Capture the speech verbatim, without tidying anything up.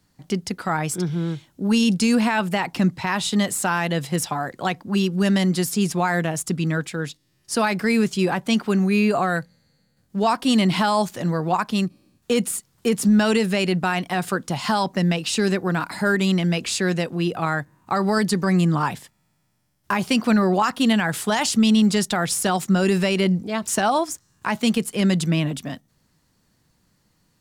to Christ, mm-hmm. we do have that compassionate side of his heart. Like we women, just he's wired us to be nurturers. So I agree with you. I think when we are walking in health and we're walking, it's it's motivated by an effort to help and make sure that we're not hurting and make sure that we are our words are bringing life. I think when we're walking in our flesh, meaning just our self-motivated yeah. selves, I think it's image management.